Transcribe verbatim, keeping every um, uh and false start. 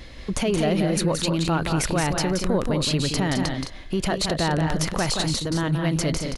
Taylor, who was watching in Berkeley Square, to report when she returned. He touched a bell and put a question to the man who entered.